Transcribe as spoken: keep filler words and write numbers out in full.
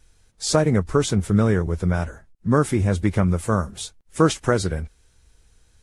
Citing a person familiar with the matter, Murphy has become the firm's first president.